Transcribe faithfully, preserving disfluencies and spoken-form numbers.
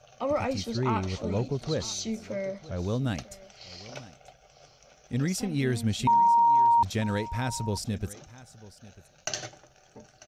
Our ice was actually with a local twist super by Will Knight. In recent years, machines generate passable snippets